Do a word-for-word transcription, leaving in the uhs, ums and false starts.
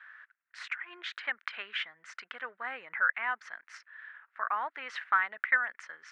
Strange temptations to get away in her absence, for all these fine appearances